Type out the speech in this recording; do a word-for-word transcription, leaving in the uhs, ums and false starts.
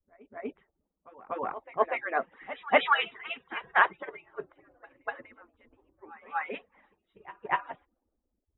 right? Right? Oh well. Oh well. I'll figure, I'll figure it out. It out. Anyway, today's text actually goes to somebody by the name of Janine Roy. She asked